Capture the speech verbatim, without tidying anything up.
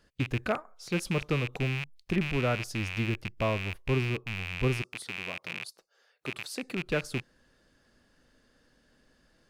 И така, след смъртта на Кун, три боляри се издигат и падат в бърза, в бърза последователност, като всеки от тях се